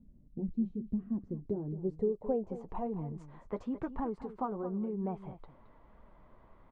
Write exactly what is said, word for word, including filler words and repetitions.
What he should perhaps have done was to acquaint his opponents that he proposed to follow a new method.